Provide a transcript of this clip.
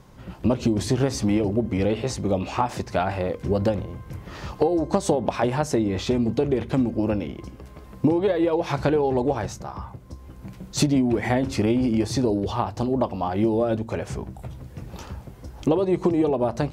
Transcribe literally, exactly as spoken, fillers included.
markii uu si rasmi ah ugu biiray xisbiga muxaafidka ah ee wadani oo uu ka soo baxay hase yeeshee muddo dheer ka muquuranayay. Mooge ayaa waxa kale oo lagu haystaa sidii uu ahaan jiray iyo sida uu haatan u dhaqmaayo oo aad u kala fog. labadii kun iyo labaatan